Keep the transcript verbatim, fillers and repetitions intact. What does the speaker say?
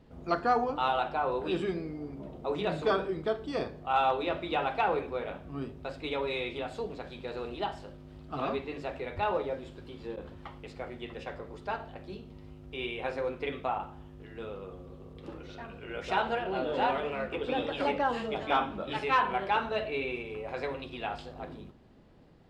La cahua? Ah, la cahua, oui. C'est une... Au girasol. Une calquière? Ah, oui, a pilla la cahua encara. Oui. Parce qu'il y a des girasols aquí que són hilassa. Ah. La tens aquí la cahua, hi ha dos petits escarrillets de chaque costat, aquí, i has de trempar le... le chambre, l'alzar, et puis la camba, i has de hilassa aquí.